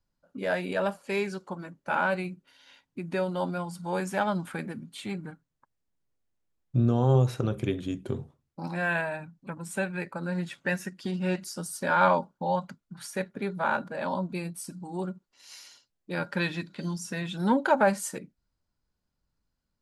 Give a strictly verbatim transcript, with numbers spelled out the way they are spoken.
E aí ela fez o comentário e, e deu nome aos bois. Ela não foi demitida? Nossa, não acredito. É, para você ver, quando a gente pensa que rede social conta por ser privada, é um ambiente seguro, eu acredito que não seja, nunca vai ser.